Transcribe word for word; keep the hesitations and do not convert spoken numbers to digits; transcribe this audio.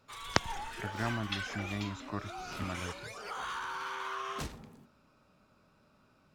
Программа для снижения скорости самолета